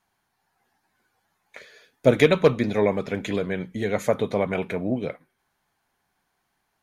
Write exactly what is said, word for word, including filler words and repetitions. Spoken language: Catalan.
Per què no pot vindre l'home tranquil·lament i agafar tota la mel que vulga?